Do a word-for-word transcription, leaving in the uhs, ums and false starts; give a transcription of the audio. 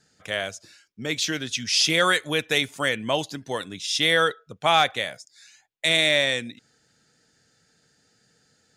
podcast. Make sure that you share it with a friend. Most importantly, share the podcast. And